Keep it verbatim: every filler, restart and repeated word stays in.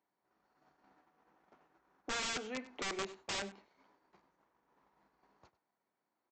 Положить, то ли спать.